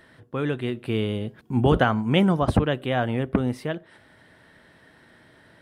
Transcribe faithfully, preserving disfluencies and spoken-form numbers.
pueblo que, que bota menos basura que a nivel provincial.